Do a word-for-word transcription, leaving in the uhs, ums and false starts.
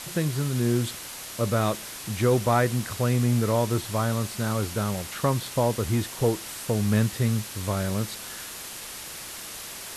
things in the news about Joe Biden claiming that all this violence now is Donald Trump's fault, that he's, quote, fomenting violence.